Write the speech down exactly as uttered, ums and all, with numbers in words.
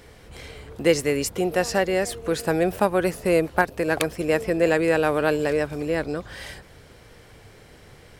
desde distintas áreas, pues también favorece en parte la conciliación de la vida laboral y la vida familiar, ¿no?